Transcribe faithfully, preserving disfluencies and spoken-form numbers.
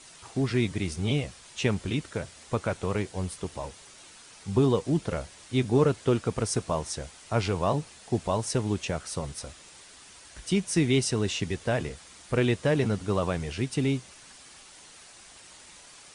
хуже и грязнее, чем плитка, по которой он ступал. Было утро, и город только просыпался, оживал, купался в лучах солнца. Птицы весело щебетали, пролетали над головами жителей,